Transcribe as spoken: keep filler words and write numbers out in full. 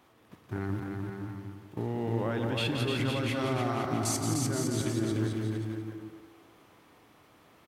O, a L B X hoje ela já há uns quinze anos de